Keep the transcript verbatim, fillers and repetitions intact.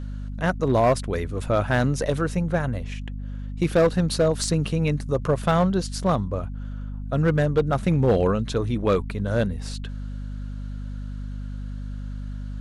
At the last wave of her hands everything vanished. He felt himself sinking into the profoundest slumber, and remembered nothing more until he woke in earnest.